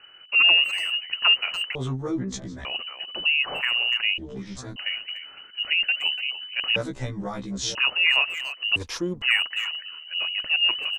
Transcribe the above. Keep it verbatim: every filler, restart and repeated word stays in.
Was a rodent in there. Never came riding the true